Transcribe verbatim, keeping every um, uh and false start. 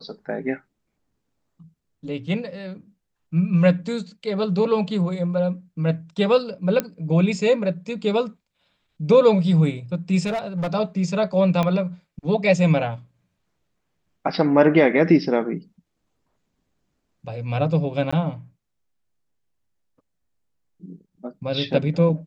सकता है क्या? लेकिन अ, मृत्यु केवल दो लोगों की हुई, मतलब मृत- केवल मतलब गोली से मृत्यु केवल दो लोगों की हुई, तो तीसरा बताओ, तीसरा कौन था, मतलब वो कैसे मरा? अच्छा, मर गया क्या तीसरा भी? भाई मरा तो होगा ना, मर अच्छा। तभी तो